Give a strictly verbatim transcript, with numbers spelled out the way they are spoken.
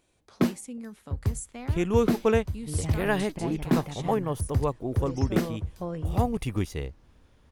খেলুৱৈসকলে একেৰাহে কৰি থকা সময় নষ্ট হোৱা কৌশলবোৰ দেখি খং উঠি গৈছে।